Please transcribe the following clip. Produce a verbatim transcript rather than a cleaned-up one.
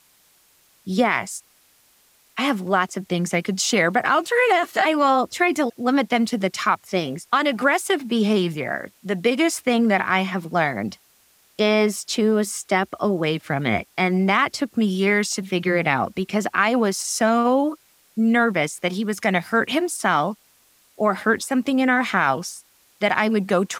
Yes. I have lots of things I could share, but I'll try to, I will try to limit them to the top things. On aggressive behavior, the biggest thing that I have learned is to step away from it. And that took me years to figure it out because I was so nervous that he was going to hurt himself or hurt something in our house that I would go